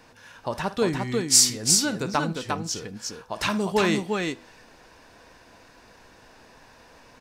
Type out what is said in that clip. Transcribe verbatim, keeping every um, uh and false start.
哦，他对于前任的当权者，哦，他们会。